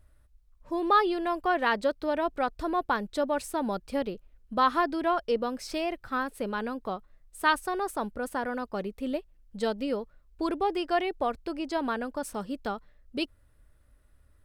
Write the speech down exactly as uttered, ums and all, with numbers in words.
ହୁମାୟୁନଙ୍କ ରାଜତ୍ୱର ପ୍ରଥମ ପାଞ୍ଚ ବର୍ଷ ମଧ୍ୟରେ ବାହାଦୁର ଏବଂ ଶେର୍ ଖାଁ ସେମାନଙ୍କ ଶାସନ ସମ୍ପ୍ରସାରଣ କରିଥିଲେ, ଯଦିଓ ପୂର୍ବ ଦିଗରେ ପର୍ତ୍ତୁଗୀଜମାନଙ୍କ ସହିତ ବି